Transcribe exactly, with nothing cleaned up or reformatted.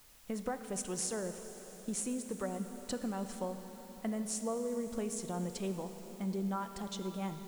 His breakfast was served. He seized the bread, took a mouthful, and then slowly replaced it on the table, and did not touch it again.